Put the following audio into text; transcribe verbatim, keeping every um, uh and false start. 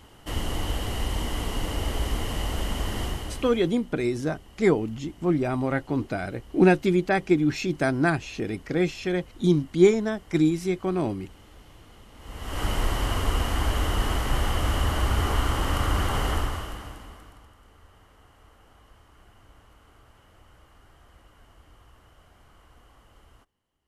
Storia d'impresa che oggi vogliamo raccontare. Un'attività che è riuscita a nascere e crescere in piena crisi economica.